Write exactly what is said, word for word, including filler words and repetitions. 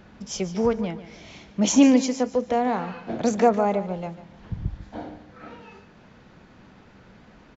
Сегодня мы с ним на часа полтора разговаривали.